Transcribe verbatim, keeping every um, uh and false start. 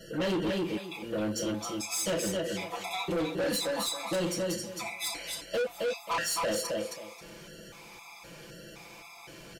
May nineteen seventy. Latest aspect.